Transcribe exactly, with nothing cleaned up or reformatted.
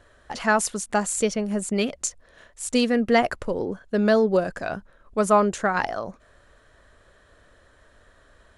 House was thus setting his net. Stephen Blackpool, the mill worker, was on trial.